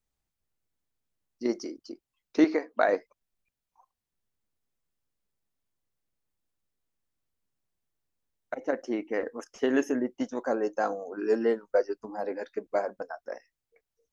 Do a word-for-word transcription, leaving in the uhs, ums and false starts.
जी जी जी। ठीक है, बाय। अच्छा ठीक है, उस ठेले से लिट्टी चोखा लेता हूँ, ले ले लूंगा जो तुम्हारे घर के बाहर बनाता है।